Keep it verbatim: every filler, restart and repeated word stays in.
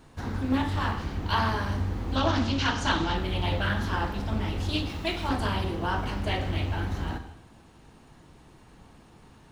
ขอบคุณมากค่ะระหว่างที่พักสามวันเป็นยังไงบ้างคะมีตรงไหนที่ไม่พอใจหรือว่าประทับใจตรงไหนบ้างคะ